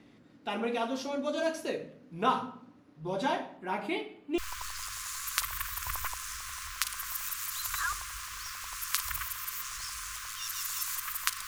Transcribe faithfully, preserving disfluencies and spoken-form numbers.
তার মানে কি আদর্শ মান বজায় রাখছে? না, বজায় রাখেনি।